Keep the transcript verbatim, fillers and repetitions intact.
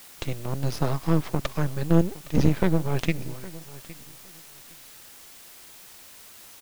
Die Nonne Sarah vor drei Männern, die sie vergewaltigen wollen.